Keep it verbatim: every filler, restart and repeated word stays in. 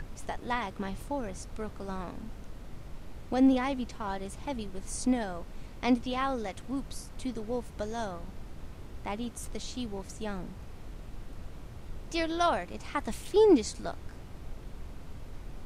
that lag my forest brook along. When the ivy tod is heavy with snow, and the owlet whoops to the wolf below, that eats the she-wolf's young. Dear Lord, it hath a fiendish look.